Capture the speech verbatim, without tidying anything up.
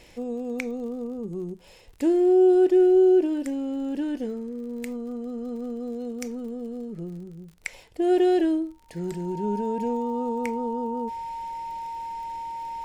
Do, do, do, do, do, do, do, do, do, do, do, do, do.